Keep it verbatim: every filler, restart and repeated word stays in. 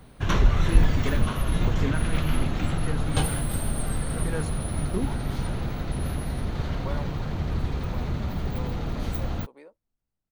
Sí, si quieres cuestionar ¿prefieres tú? Bueno, estúpido.